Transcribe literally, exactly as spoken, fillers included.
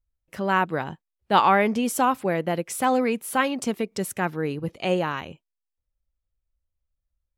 Collabra, the R and D software that accelerates scientific discovery with A I.